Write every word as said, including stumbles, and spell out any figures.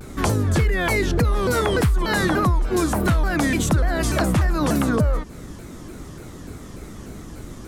Теряешь голову свою, устала мечта, оставила все.